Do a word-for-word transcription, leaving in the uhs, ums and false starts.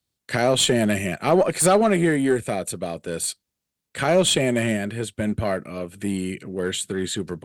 Kyle Shanahan. I because I want to hear your thoughts about this. Kyle Shanahan has been part of the worst three Super